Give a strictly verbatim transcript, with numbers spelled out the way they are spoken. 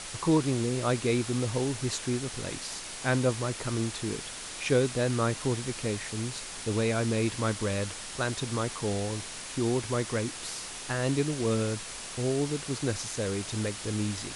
Accordingly, I gave them the whole history of the place, and of my coming to it, showed them my fortifications, the way I made my bread, planted my corn, cured my grapes, and, in a word, all that was necessary to make them easy.